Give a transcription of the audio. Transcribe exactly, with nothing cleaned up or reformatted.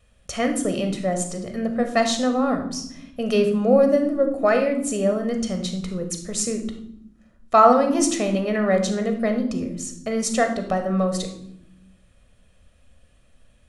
intensely interested in the profession of arms, and gave more than the required zeal and attention to its pursuit. Following his training in a regiment of grenadiers, and instructed by the most